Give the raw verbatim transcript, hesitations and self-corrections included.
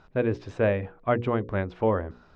That is to say, our joint plans for him.